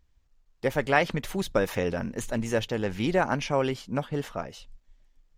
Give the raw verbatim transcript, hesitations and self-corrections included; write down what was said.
Der Vergleich mit Fußballfeldern ist an dieser Stelle weder anschaulich noch hilfreich.